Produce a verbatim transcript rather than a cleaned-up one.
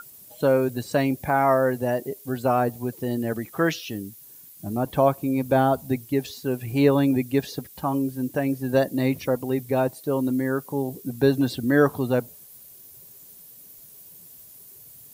also the same power that resides within every Christian. I'm not talking about the gifts of healing, the gifts of tongues and things of that nature. I believe God's still in the miracle, the business of miracles. I